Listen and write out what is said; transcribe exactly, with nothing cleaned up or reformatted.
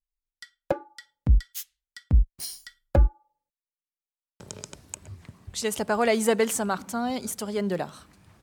Je laisse la parole à Isabelle Saint-Martin, historienne de l'art.